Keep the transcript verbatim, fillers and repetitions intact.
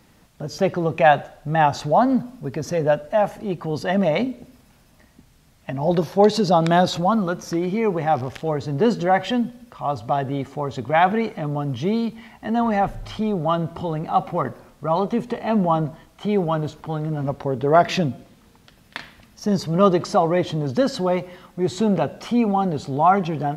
Let's take a look at mass one. We can say that F equals ma. And all the forces on mass one, let's see here, we have a force in this direction caused by the force of gravity, m one g, and then we have T one pulling upward. Relative to m one, T one is pulling in an upward direction. Since we know the acceleration is this way, we assume that T one is larger than